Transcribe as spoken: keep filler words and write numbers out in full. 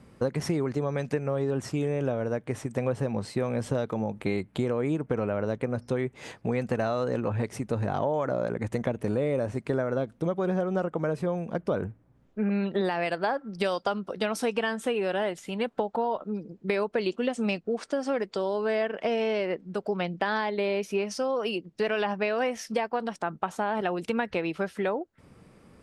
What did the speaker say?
La verdad que sí, últimamente no he ido al cine, la verdad que sí tengo esa emoción, esa como que quiero ir, pero la verdad que no estoy muy enterado de los éxitos de ahora, de lo que está en cartelera, así que la verdad, ¿tú me podrías dar una recomendación actual? Mm, La verdad, yo tampoco, yo no soy gran seguidora del cine, poco mm, veo películas, me gusta sobre todo ver eh, documentales y eso, y, pero las veo es ya cuando están pasadas. La última que vi fue Flow,